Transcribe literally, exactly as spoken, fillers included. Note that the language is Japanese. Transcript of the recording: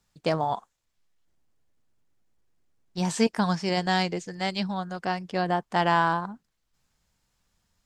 いても安いかもしれないですね。日本の環境だったら。